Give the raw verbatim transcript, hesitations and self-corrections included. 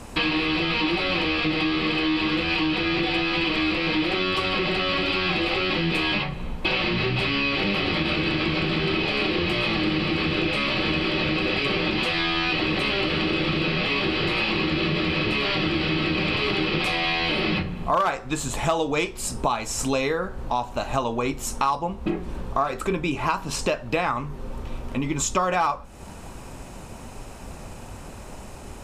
Alright, this is Hell Awaits by Slayer off the Hell Awaits album. Alright, it's going to be half a step down, and you're going to start out